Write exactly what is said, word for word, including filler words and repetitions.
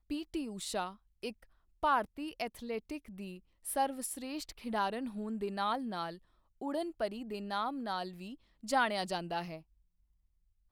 P T Usha ਇੱਕ ਭਾਰਤੀ athletic ਦੀ ਸਰਵਸ਼੍ਰੇਸ਼ਠ ਖਿਡਾਰਨ ਹੋਣ ਦੇ ਨਾਲ ਨਾਲ ਉੱਡਣ ਪਰੀ ਦੇ ਨਾਮ ਨਾਲ ਵੀ ਜਾਣਿਆ ਜਾਂਦਾ ਹੈ।